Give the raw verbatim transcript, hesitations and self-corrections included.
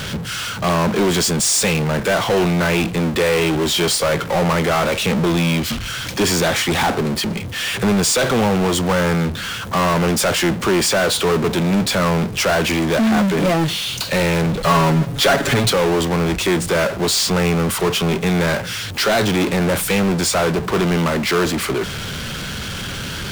Um, it was just insane. Like, that whole night and day was just like, oh my God, I can't believe this is actually happening to me. And then the second one was when, um, and it's actually a pretty sad story, but the Newtown tragedy that mm, happened. Yeah. And um, Jack Pinto was one of the kids that was slain, unfortunately, in that tragedy, and that family decided to put him in my jersey for their...